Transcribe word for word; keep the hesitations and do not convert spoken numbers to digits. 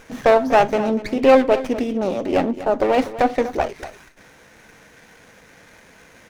serves as an imperial veterinarian for the rest of his life.